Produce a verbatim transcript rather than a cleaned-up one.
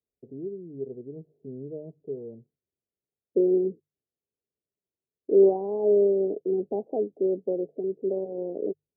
y repetir infinitamente. Sí. Igual me pasa que, por ejemplo,